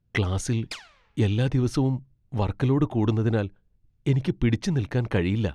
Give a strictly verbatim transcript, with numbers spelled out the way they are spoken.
ക്ലാസ്സിൽ എല്ലാ ദിവസവും വർക്ക് ലോഡ് കൂടുന്നതിനാൽ എനിക്ക് പിടിച്ചുനിൽക്കാൻ കഴിയില്ല.